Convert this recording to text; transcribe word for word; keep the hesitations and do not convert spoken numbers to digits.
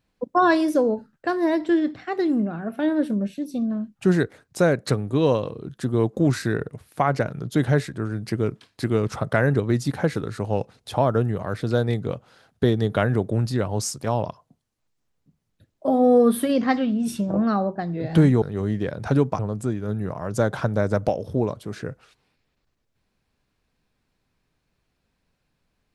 不好意思，我刚才就是他的女儿发生了什么事情呢？就是在整个这个故事发展的最开始，就是这个这个传感染者危机开始的时候，乔尔的女儿是在那个被那个感染者攻击，然后死掉了。哦，所以他就移情了，我感觉。对，有有一点，他就把成了自己的女儿在看待，在保护了，就是